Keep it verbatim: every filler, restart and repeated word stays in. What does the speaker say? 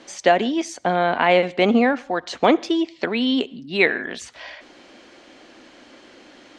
studies. Uh, I have been here for twenty-three years.